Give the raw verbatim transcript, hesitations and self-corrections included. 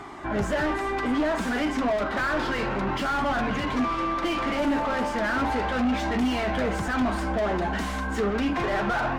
Ja sam recimo tražila i proučavala, međutim te kreme koje se nanose to ništa nije, to je samo spolja. Celulit treba